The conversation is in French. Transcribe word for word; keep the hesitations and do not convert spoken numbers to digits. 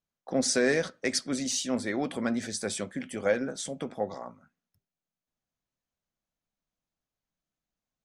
Concerts, expositions et autres manifestations culturelles sont au programme.